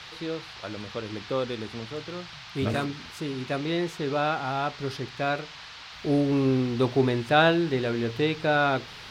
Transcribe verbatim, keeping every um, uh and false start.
a los mejores lectores, le decimos nosotros. Y, tam- sí, y también se va a proyectar un documental de la biblioteca